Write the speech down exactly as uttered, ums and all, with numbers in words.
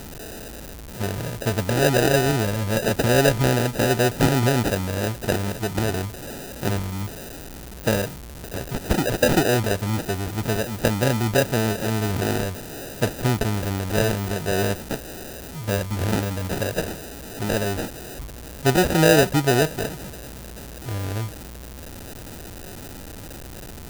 But just to know that people listen.